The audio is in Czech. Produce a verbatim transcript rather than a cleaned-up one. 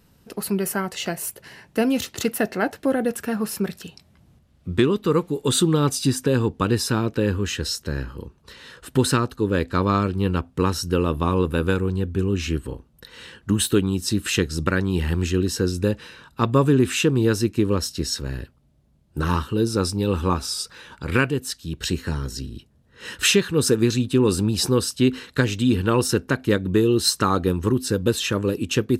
osmdesát šest, téměř třicet let po Radeckého smrti. Bylo to roku osmnáct padesát šest. V posádkové kavárně na Place de la Val ve Veroně bylo živo. Důstojníci všech zbraní hemžili se zde a bavili všemi jazyky vlasti své. Náhle zazněl hlas: Radecký přichází. Všechno se vyřítilo z místnosti, každý hnal se tak, jak byl, s tágem v ruce, bez šavle i čepice,